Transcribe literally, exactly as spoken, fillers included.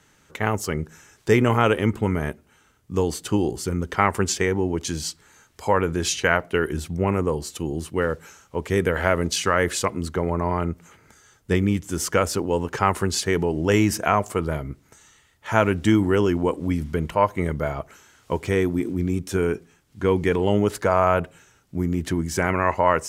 counseling, they know how to implement those tools. And the conference table, which is part of this chapter, is one of those tools where, okay, they're having strife, something's going on, they need to discuss it. Well, the conference table lays out for them how to do really what we've been talking about. Okay, we, we need to go get alone with God. We need to examine our hearts.